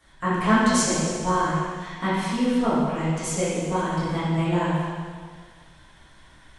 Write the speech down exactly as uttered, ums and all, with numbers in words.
I've come to say goodbye, and few folk like to say goodbye to them they love.